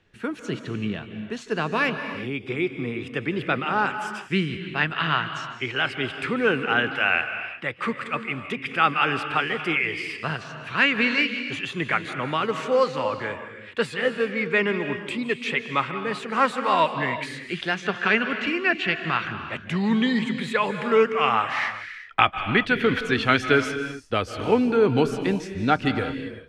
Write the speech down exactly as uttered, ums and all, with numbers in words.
fünfzig Turnier. Bist du dabei? Nee, geht nicht. Da bin ich beim Arzt. Wie? Beim Arzt? Ich lass mich tunneln, Alter. Der guckt, ob im Dickdarm alles Paletti ist. Was? Freiwillig? Das ist eine ganz normale Vorsorge. Dasselbe wie wenn ein Routinecheck machen lässt und hast überhaupt nichts. Ich lass doch keinen Routinecheck machen. Ja, du nicht. Du bist ja auch ein Blödarsch. Ab Mitte fünfzig heißt es, das Runde muss ins Nackige.